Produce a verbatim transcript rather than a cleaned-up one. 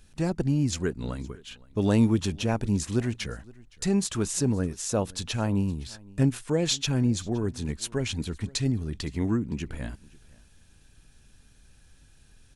Japanese written language, the language of Japanese literature, tends to assimilate itself to Chinese, and fresh Chinese words and expressions are continually taking root in Japan.